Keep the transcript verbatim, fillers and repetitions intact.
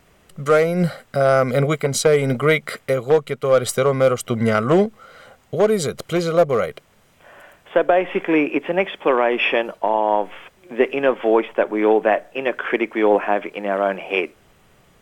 brain, um, and we can say in Greek, εγώ και το αριστερό μέρος του μυαλού. What is it? Please elaborate. So basically, it's an exploration of the inner voice that we all, that inner critic we all have in our own head.